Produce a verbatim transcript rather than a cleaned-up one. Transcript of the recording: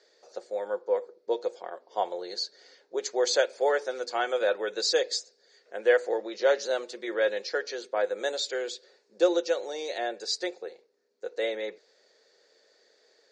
the former book, book of homilies, which were set forth in the time of Edward the Sixth, and therefore we judge them to be read in churches by the ministers diligently and distinctly, that they may